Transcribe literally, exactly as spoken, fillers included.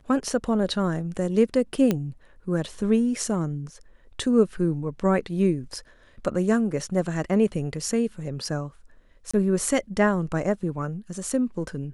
Once upon a time there lived a king who had three sons, two of whom were bright youths, but the youngest never had anything to say for himself, so he was set down by everyone as a simpleton.